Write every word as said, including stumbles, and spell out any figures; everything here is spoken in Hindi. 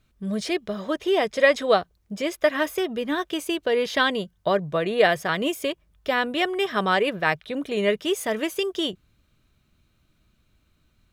मुझे बहुत ही अचरज हुआ जिस तरह से बिना किसी परेशानी और बड़ी आसानी से कैम्बियम ने हमारे वैक्यूम क्लीनर की सर्विसिंग की।